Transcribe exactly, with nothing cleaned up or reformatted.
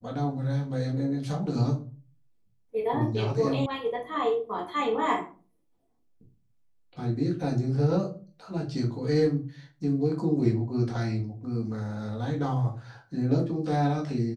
Mà đâu mà ra mà em em, em sống được. Thì đó Mình chị nhỏ thì cô em. em ai người ta thầy gọi thầy quá à. Thầy biết là như thế, đó là chuyện của em, nhưng với cương vị một người thầy, một người mà lái đò thì lớp chúng ta đó thì